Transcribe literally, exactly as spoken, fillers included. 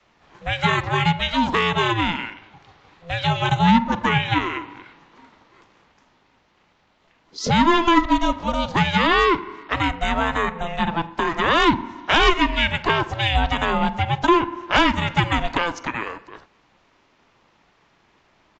બીજા અઠવાડિયે બીજો સાહેબ આવે, બીજો મરદો એ પતાઈ જાય. સેવામાં બધું પૂરું થઈ જાય અને દેવાના ડુંગર વધતા જાય. આ જ એમની વિકાસની યોજના હતી મિત્રો. આ જ રીતે વિકાસ કર્યો.